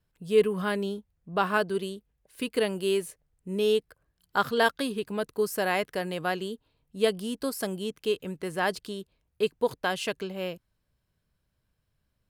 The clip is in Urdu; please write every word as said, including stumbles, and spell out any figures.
یہ روحانی، بہادری، فکر انگیز، نیک، اخلاقی حکمت کو سرایت کرنے والی یا گیت و سنگیت کے امتزاج کی ایک پختہ شکل ہے۔